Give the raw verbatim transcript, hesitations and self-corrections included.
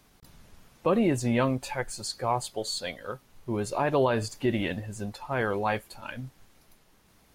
Buddy is a young Texas gospel singer who has idolized Gideon his entire lifetime.